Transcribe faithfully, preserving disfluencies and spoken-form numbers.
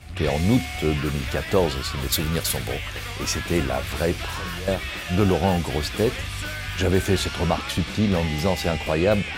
Et en août deux mille quatorze, si mes souvenirs sont bons, et c'était la vraie première de Laurent en grosse tête. J'avais fait cette remarque subtile en disant « c'est incroyable,